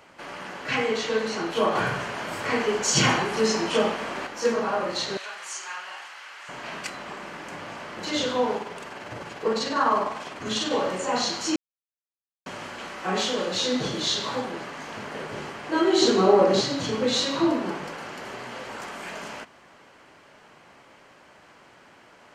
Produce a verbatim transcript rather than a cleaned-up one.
看见车就想撞，看见墙就想撞，最后把我的车撞得稀巴烂。这时候我知道不是我的驾驶技术，而是我的身体失控了。那为什么我的身体会失控呢？